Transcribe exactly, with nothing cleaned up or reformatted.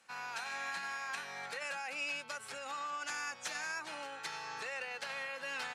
तेरा ही बस होना चाहूं, तेरे दर्द में